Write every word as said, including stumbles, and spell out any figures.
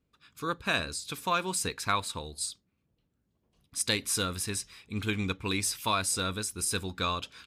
for repairs to five or six households. State services, including the police, fire service, the civil guard,